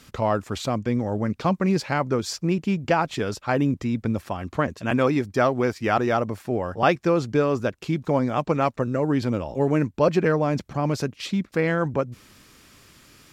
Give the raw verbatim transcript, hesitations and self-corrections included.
card for something, or when companies have those sneaky gotchas hiding deep in the fine print. And I know you've dealt with yada yada before, like those bills that keep going up and up for no reason at all, or when budget airlines promise a cheap fare but